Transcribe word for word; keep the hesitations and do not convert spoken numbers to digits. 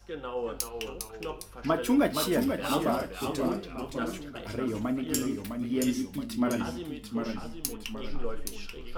Genau, genau, Knopf Machunga chia hapa Rio meine Rio meine hier mit Maran gegenläufig schräg